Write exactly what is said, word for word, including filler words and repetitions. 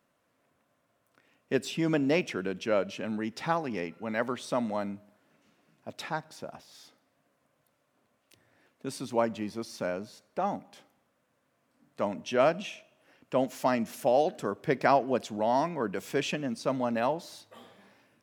It's human nature to judge and retaliate whenever someone attacks us. This is why Jesus says, don't. Don't judge. Don't find fault or pick out what's wrong or deficient in someone else.